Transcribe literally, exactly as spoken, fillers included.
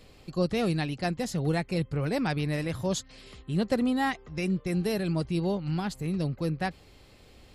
Picoteo en Alicante asegura que el problema viene de lejos y no termina de entender el motivo, más teniendo en cuenta